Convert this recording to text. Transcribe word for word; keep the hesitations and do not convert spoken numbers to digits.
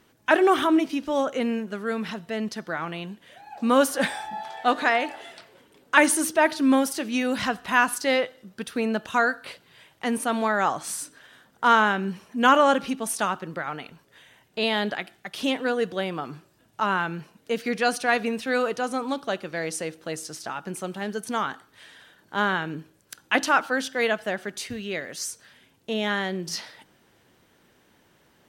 I don't know how many people in the room have been to Browning. Most, okay. I suspect most of you have passed it between the park and somewhere else. Um, not a lot of people stop in Browning, and I, I can't really blame them. Um, if you're just driving through, it doesn't look like a very safe place to stop, and sometimes it's not. Um, I taught first grade up there for two years, and